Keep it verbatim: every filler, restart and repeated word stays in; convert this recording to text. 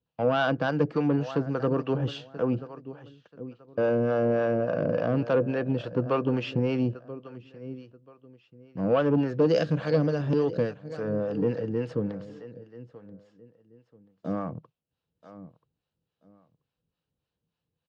هو انت عندك يوم ملوش لازمة ده برضو وحش قوي. آه عنتر ابن ابن شداد برضو مش هنيدي. ما هو انا بالنسبة لي اخر حاجة عملها حلوة كانت آه الإن- الانس والنمس. اه